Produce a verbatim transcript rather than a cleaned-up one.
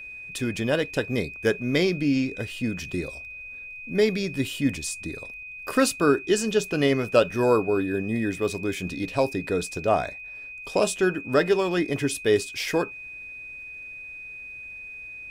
to a genetic technique that may be a huge deal. Maybe the hugest deal. CRISPR isn't just the name of that drawer where your New Year's resolution to eat healthy goes to die. Clustered, regularly interspaced, short